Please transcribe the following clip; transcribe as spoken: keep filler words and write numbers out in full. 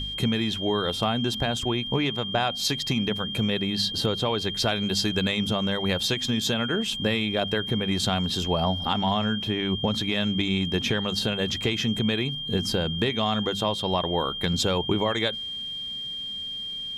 committees were assigned this past week. We have about sixteen different committees, so it's always exciting to see the names on there. We have six new senators. They got their committee assignments as well. I'm honored to once again be the chairman of the Senate Education Committee. It's a big honor, but it's also a lot of work. And so we've already got